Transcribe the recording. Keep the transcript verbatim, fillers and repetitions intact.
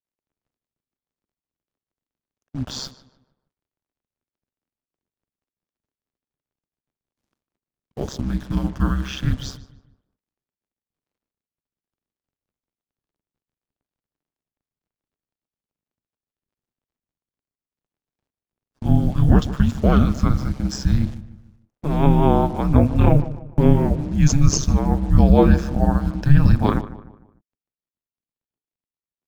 Oops. Also make lower power shapes. Oh, it works pretty fine as I can see. Uh, I don't know, uh, using this uh, real life or daily life.